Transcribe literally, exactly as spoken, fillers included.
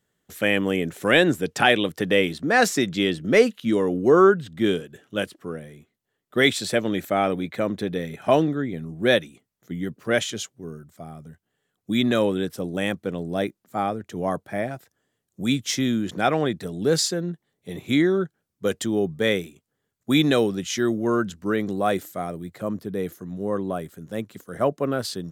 Family and friends, the title of today's message is Make Your Words Good. Let's pray. Gracious Heavenly Father, we come today hungry and ready for your precious word, Father. We know that it's a lamp and a light, Father, to our path. We choose not only to listen and hear, but to obey. We know that your words bring life, Father. We come today for more life, and thank you for helping us. In